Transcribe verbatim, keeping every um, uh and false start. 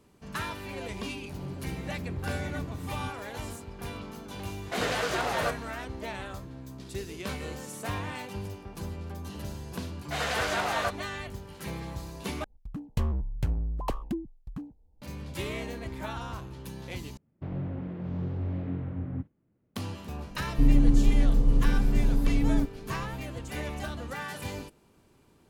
I feel a heat that can burn up a forest. Burn right down to the other side. At night, keep get in the car and you. I feel a chill, I feel a fever, I feel a drift on the rising.